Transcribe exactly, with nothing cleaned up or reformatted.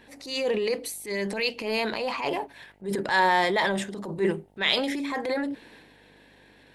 تفكير، لبس، طريقة كلام، اي حاجة بتبقى لا انا مش متقبله، مع ان في لحد ليميت